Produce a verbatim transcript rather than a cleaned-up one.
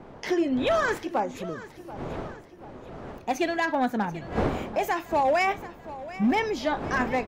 Clignons qui passe sous l'eau. Est-ce que nous avons commencé à bien? Et ça fait ouais, même gens avec